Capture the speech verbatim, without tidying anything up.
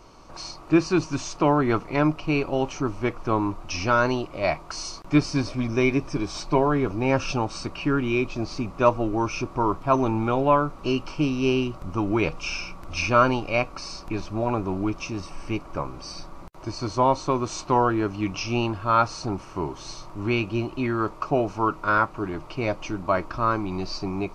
This is the story of M K Ultra victim Johnny X. This is related to the story of National Security Agency devil worshipper Helen Miller, aka The Witch. Johnny X is one of the witch's victims. This is also the story of Eugene Hasenfuss, Reagan-era covert operative captured by communists in Nicaragua.